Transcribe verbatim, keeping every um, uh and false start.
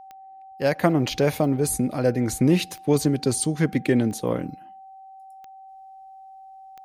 Erkan und Stefan wissen allerdings nicht, wo sie mit der Suche beginnen sollen.